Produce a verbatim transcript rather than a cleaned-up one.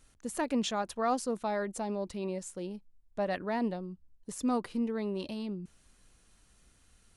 The second shots were also fired simultaneously, but at random, the smoke hindering the aim.